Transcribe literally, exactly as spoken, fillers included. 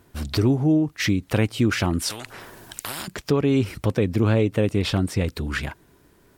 v druhú či tretiu šancu, a ktorí po tej druhej, tretej šanci aj túžia.